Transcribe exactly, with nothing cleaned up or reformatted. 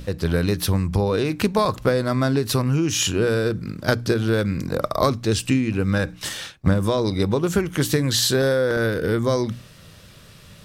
etter litt sånn på, ikke bakbeina, men litt sånn hus uh, etter um, alt det styret med, med valget, både fylkestingsvalg, uh,